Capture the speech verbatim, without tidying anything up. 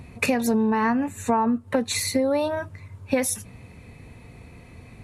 keeps a man from pursuing his